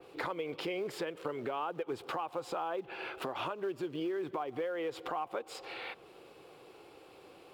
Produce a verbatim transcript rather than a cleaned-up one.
coming king sent from God that was prophesied for hundreds of years by various prophets.